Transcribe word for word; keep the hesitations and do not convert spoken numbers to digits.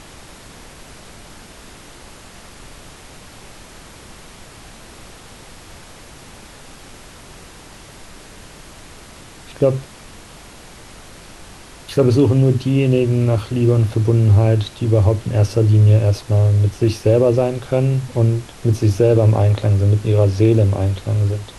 Ich glaube, ich glaube, wir suchen nur diejenigen nach Liebe und Verbundenheit, die überhaupt in erster Linie erstmal mit sich selber sein können und mit sich selber im Einklang sind, mit ihrer Seele im Einklang sind.